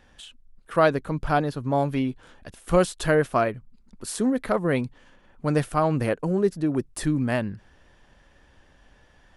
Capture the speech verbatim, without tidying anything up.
cried the companions of Monvi, at first terrified, but soon recovering when they found they had only to do with two men.